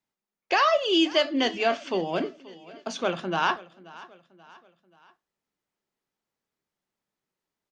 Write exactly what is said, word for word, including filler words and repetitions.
Ga i ddefnyddio'r ffôn, os gwelwch yn dda?